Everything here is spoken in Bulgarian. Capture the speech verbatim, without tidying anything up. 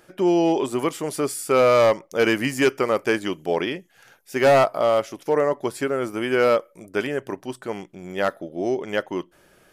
Ето завършвам с а, ревизията на тези отбори. Сега а, ще отворя едно класиране, за да видя дали не пропускам някого, някой от